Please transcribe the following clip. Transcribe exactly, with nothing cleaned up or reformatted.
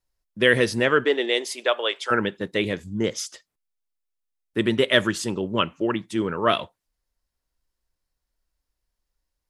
there has never been an N C double A tournament that they have missed. They've been to every single one, forty-two in a row.